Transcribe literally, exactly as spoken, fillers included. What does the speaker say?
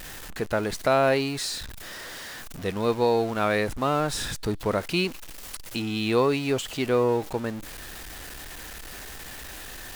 ¿Qué tal estáis? De nuevo, una vez más, estoy por aquí y hoy os quiero comentar